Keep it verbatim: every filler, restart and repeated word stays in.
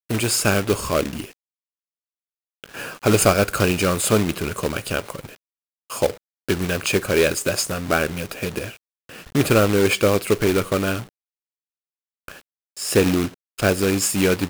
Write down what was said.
اینجا سرد و خالیه. حالا فقط کانی جانسون میتونه کمکم کنه. خب ببینم چه کاری از دستم برمیاد هدر. میتونم نوشتهات رو پیدا کنم؟ سلول فضای زیادی